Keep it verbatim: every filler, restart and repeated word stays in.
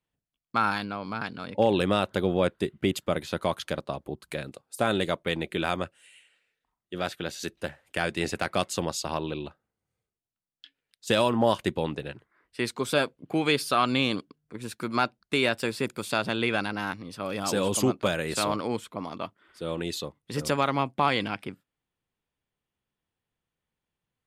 Mä en oo, mä en oo. Olli Määttä, kun voitti Pittsburghissa kaksi kertaa putkeen Stanley Cupin, niin kyllähän mä Jyväskylässä sitten käytiin sitä katsomassa hallilla. Se on mahtipontinen. Siis kun se kuvissa on niin, siis kun mä tiedän, että sit kun sä sen livenä näet, niin se on ihan se uskomaton. Se on superiso. Se on uskomaton. Se on iso. Ja sit se, se varmaan painaakin